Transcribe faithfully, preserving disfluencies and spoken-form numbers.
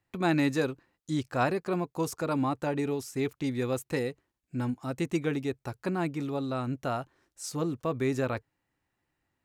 Manager ಈ ಕಾರ್ಯಕ್ರಮಕ್ಕೋಸ್ಕರ ಮಾತಾಡಿರೋ safety ವ್ಯವಸ್ಥೆ ನಮ್ ಅತಿಥಿಗಳಿಗೆ ತಕ್ಕನಾಗಿಲ್ವಲ ಅಂತ ಸ್ವಲ್ಪ ಬೇಜಾರಾಗ್ತಿದೆ.